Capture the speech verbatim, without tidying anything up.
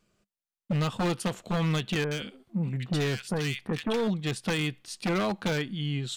находится в комнате, где стоит котел, где стоит стиралка и